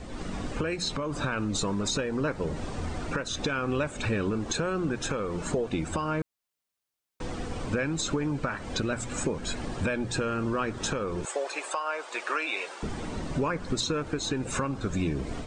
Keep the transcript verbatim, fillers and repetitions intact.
Place both hands on the same level. Press down left heel and turn the toe forty-five. Then swing back to left foot, then turn right toe forty-five degree in. Wipe the surface in front of you.